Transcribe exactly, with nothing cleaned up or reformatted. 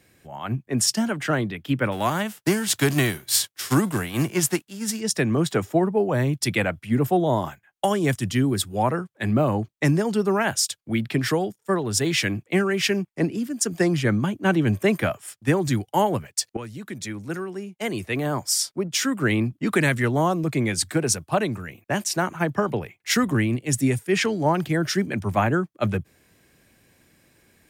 on, instead of trying to keep it alive, there's good news. TruGreen is the easiest and most affordable way to get a beautiful lawn. All you have to do is water and mow, and they'll do the rest. Weed control, fertilization, aeration, and even some things you might not even think of. They'll do all of it, while you can do literally anything else. With TruGreen, you can have your lawn looking as good as a putting green. That's not hyperbole. TruGreen is the official lawn care treatment provider of the